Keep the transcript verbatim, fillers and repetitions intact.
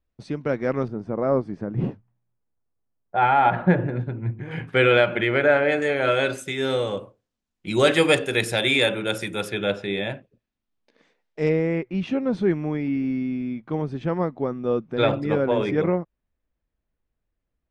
Siempre a quedarnos encerrados y salir. Ah, pero la primera vez debe haber sido... Igual yo me estresaría en una situación así, ¿eh? Eh, y yo no soy muy, ¿cómo se llama? Cuando tenés miedo al Claustrofóbico. encierro.